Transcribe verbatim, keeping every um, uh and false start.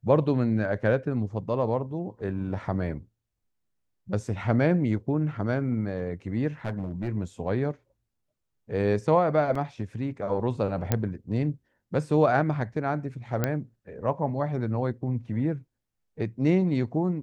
برضو من اكلاتي المفضله برضو الحمام. بس الحمام يكون حمام آه، كبير، حجمه كبير مش صغير. آه، سواء بقى محشي فريك او رز، انا بحب الاتنين. بس هو اهم حاجتين عندي في الحمام، آه، رقم واحد ان هو يكون كبير، اتنين يكون